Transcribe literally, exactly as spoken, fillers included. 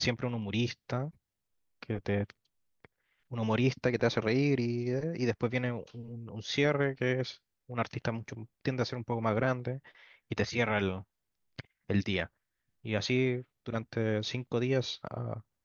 siempre un humorista que te, un humorista que te hace reír y, eh, y después viene un, un cierre que es un artista mucho, tiende a ser un poco más grande y te cierra el, el día. Y así durante cinco días, ah,